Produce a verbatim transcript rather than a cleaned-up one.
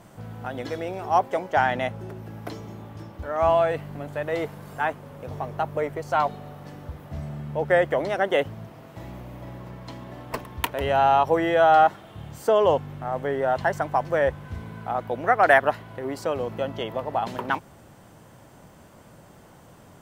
à, những cái miếng óp chống trài nè. Rồi mình sẽ đi đây những phần tapi phía sau. Ok, chuẩn nha các anh chị. Thì uh, Huy uh, sơ lược uh, vì uh, thấy sản phẩm về uh, cũng rất là đẹp rồi thì Huy sơ lược cho anh chị và các bạn mình nắm.